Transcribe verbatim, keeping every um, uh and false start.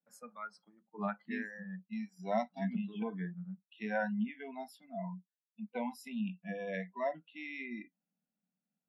essa base curricular que é exatamente do governo, né? Que é a nível nacional. Então, assim, é claro que